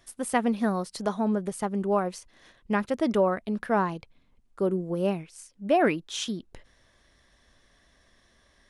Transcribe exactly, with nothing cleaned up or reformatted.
the seven hills to the home of the seven dwarfs, knocked at the door, and cried, "Good wares, very cheap."